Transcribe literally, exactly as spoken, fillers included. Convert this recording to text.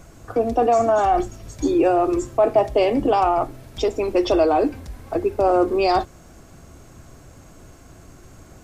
că întotdeauna e um, foarte atent la ce simte celălalt, adică mie